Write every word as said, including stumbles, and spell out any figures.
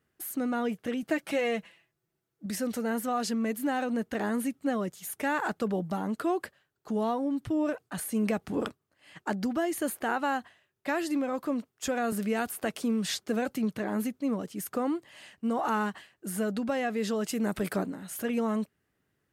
sme mali tri také, by som to nazvala, že medzinárodné tranzitné letiská a to bol Bangkok, Kuala Lumpur a Singapur. A Dubaj sa stáva každým rokom čoraz viac takým štvrtým tranzitným letiskom. No a z Dubaja vieš letieť napríklad na Sri Lanku,